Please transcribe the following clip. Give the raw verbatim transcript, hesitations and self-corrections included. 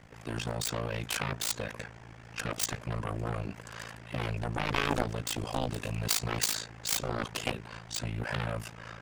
There's also a chopstick, chopstick number one, and the right angle lets you hold it in this nice solo kit, so you have